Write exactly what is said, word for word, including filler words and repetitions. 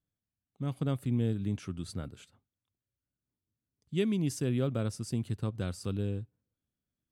من خودم فیلم لینچ رو دوست نداشتم. یه مینی سریال بر اساس این کتاب در سال